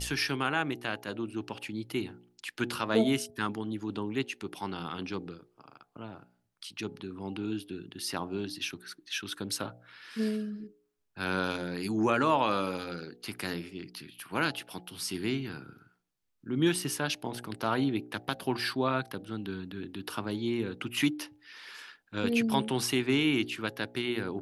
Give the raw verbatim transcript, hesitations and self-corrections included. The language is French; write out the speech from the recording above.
ce chemin-là, mais tu as, tu as d'autres opportunités. Tu peux travailler, si tu as un bon niveau d'anglais, tu peux prendre un, un job, euh, voilà, un petit job de vendeuse, de, de serveuse, des choses, des choses comme ça. Mm. Euh, et, ou alors, euh, t'es, tu, tu, voilà, tu prends ton C V. Euh, le mieux, c'est ça, je pense, quand tu arrives et que tu n'as pas trop le choix, que tu as besoin de, de, de travailler euh, tout de suite. Euh, mm. Tu prends ton C V et tu vas taper euh, au